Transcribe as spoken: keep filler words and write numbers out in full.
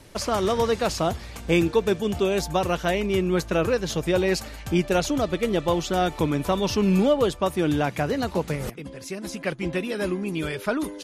Al lado de casa, en cope.es barra Jaén y en nuestras redes sociales, y tras una pequeña pausa comenzamos un nuevo espacio en la cadena COPE. En persianas y carpintería de aluminio Efalú